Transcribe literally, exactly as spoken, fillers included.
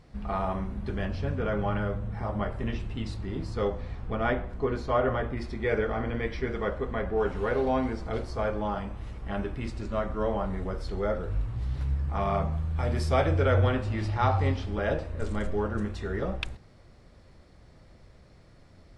um, dimension that I want to have my finished piece be. So when I go to solder my piece together, I'm going to make sure that I put my boards right along this outside line and the piece does not grow on me whatsoever. Uh, I decided that I wanted to use half inch lead as my border material.